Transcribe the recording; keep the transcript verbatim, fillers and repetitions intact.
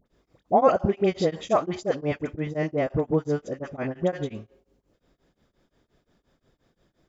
All applications shortlisted may have to present their proposals at the final judging.